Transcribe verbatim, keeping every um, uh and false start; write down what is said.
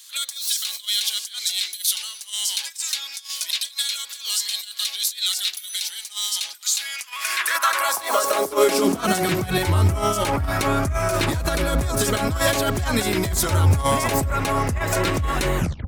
Танцуешь у бара, как Мэрилин Монро. Я так любил тебя, но я же пьяный, и мне все равно.